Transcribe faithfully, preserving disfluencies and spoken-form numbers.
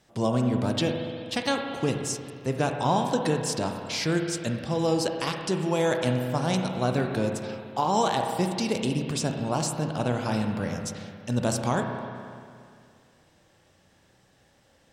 Blowing your budget? Check out Quince. They've got all the good stuff, shirts and polos, activewear, and fine leather goods, all at fifty to eighty percent less than other high-end brands. And the best part?